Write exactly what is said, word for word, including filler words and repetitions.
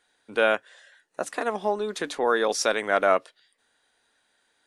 And uh, that's kind of a whole new tutorial setting that up.